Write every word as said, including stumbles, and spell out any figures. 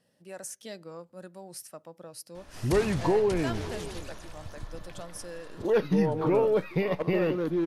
Biarskiego, rybołówstwa po prostu. Where you going? Tam też był taki wątek dotyczący... Where you going?